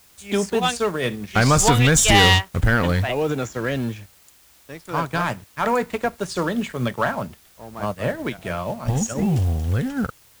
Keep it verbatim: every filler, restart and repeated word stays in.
You Stupid swung, syringe. I must have missed yeah. you, apparently. That wasn't a syringe. Thanks for that. Oh, God. How do I pick up the syringe from the ground? Oh, my oh there God. we go. I oh, see. there.